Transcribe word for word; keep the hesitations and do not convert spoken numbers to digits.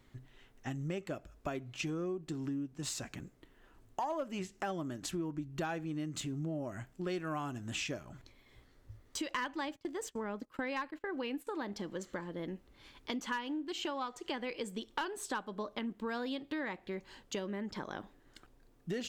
and makeup by Joe Duluth the Second. All of these elements we will be diving into more later on in the show. To add life to this world, choreographer Wayne Salento was brought in. And tying the show all together is the unstoppable and brilliant director, Joe Mantello. This